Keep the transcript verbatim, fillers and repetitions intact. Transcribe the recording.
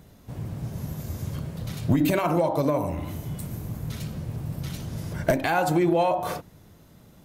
We cannot walk alone. And as we walk,